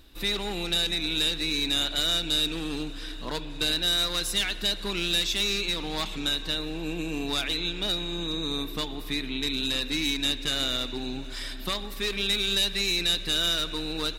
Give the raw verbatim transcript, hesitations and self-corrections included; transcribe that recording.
يغفرون للذين آمنوا ربنا وسعت كل شيء رحمة وعلما فاغفر للذين تابوا فاغفر للذين تابوا